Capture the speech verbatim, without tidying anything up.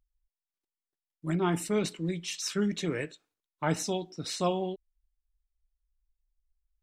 When I first reached through to it, I thought the soul